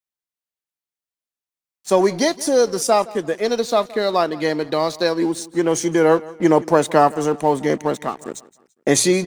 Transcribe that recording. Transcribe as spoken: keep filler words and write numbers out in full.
So we get to the South, the end of the South Carolina game, and Dawn Staley was, you know, she did her, you know, press conference, her post-game press conference. And she